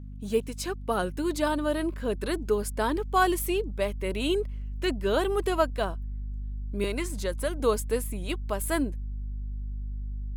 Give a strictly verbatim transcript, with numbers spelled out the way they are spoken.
ییٚتہ چھےٚ پالتو جانورن خٲطرٕ دوستانہٕ پالیسی بہترین تہٕ غیر متوقع۔ میٲنس جژل دوستس ییہِ یہ پسند۔